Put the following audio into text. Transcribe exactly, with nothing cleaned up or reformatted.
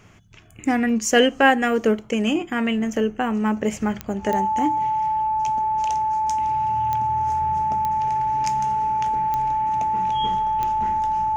ನಾನೊಂದು ಸ್ವಲ್ಪ ನಾವು ತೊಡ್ತೀನಿ, ಆಮೇಲೆ ನಾನು ಸ್ವಲ್ಪ ಅಮ್ಮ ಪ್ರೆಸ್ ಮಾಡ್ಕೊತಾರಂತೆ.